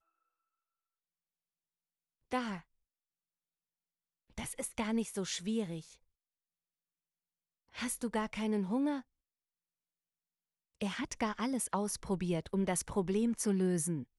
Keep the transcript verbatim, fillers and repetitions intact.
Da. Das ist gar nicht so schwierig. Hast du gar keinen Hunger? Er hat gar alles ausprobiert, um das Problem zu lösen.